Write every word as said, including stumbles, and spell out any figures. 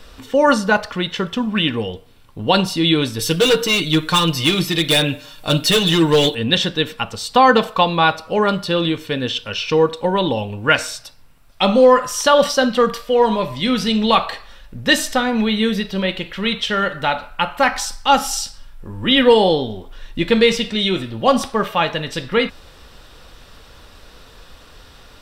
Force that creature to reroll. Once you use this ability, you can't use it again until you roll initiative at the start of combat or until you finish a short or a long rest. A more self-centered form of using luck. This time we use it to make a creature that attacks us reroll. You can basically use it once per fight, and it's a great